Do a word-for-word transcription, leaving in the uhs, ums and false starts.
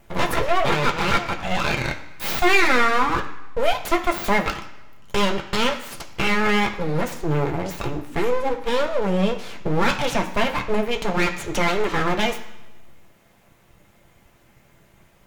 So, we took a survey and asked our listeners and friends and family, what is your favorite movie to watch during the holidays?